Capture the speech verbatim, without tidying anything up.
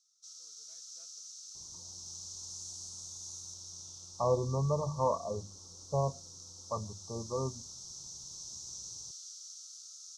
I remember how I sat on the table